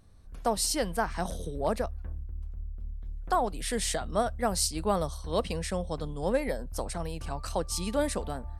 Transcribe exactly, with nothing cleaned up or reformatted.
到现在还活着。到底是什么让习惯了和平生活的挪威人走上了一条靠极端手段